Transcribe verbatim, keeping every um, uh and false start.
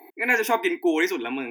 ก็น่าจะชอบกินกูที่สุดละมึง